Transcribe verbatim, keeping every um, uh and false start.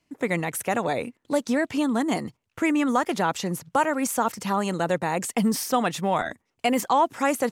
for your next getaway, like European linen, premium luggage options, buttery soft Italian leather bags, and so much more. And is all priced at